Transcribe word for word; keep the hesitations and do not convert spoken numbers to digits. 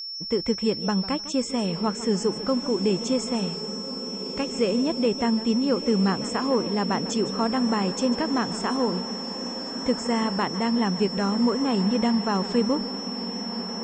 Tự thực hiện bằng cách chia sẻ hoặc sử dụng công cụ để chia sẻ. Cách dễ nhất để tăng tín hiệu từ mạng xã hội là bạn chịu khó đăng bài trên các mạng xã hội. Thực ra bạn đang làm việc đó mỗi ngày như đăng vào Facebook.